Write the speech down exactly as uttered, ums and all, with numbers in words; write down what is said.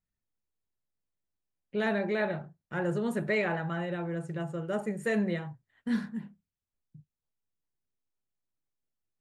Claro, claro. A lo sumo se pega la madera, pero si la soldás se incendia.